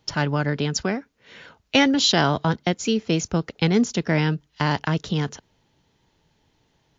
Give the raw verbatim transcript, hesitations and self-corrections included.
Tidewater Dancewear, and Michelle on Etsy, Facebook, and Instagram at I Can't